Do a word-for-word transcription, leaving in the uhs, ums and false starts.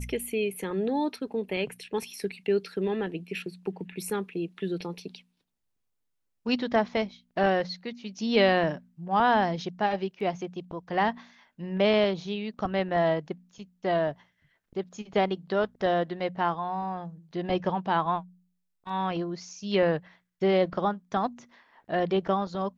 que c'est c'est un autre contexte. Je pense qu'il s'occupait autrement, mais avec des choses beaucoup plus simples et plus authentiques. Oui, tout à fait. Euh, ce que tu dis, euh, moi, j'ai pas vécu à cette époque-là, mais j'ai eu quand même euh, des petites, euh, des petites anecdotes euh, de mes parents, de mes grands-parents et aussi euh, des grandes tantes, euh, des grands-oncles